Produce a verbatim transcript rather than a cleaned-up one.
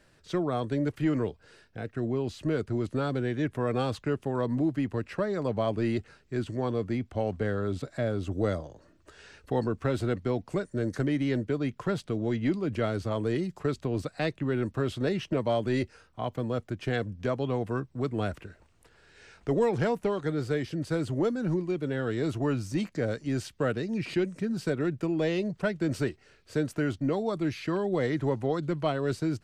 surrounding the funeral. Actor Will Smith, who was nominated for an Oscar for a movie portrayal of Ali, is one of the pallbearers as well. Former President Bill Clinton and comedian Billy Crystal will eulogize Ali. Crystal's accurate impersonation of Ali often left the champ doubled over with laughter. The World Health Organization says women who live in areas where Zika is spreading should consider delaying pregnancy, since there's no other sure way to avoid the virus's